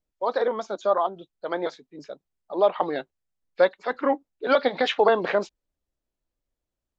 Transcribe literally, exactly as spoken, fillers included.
هو تقريبا مثلا اتشهر عنده ثمانية وستين سنه، الله يرحمه يعني. فاك- فاكره اللي هو كان كشفه باين بخمسة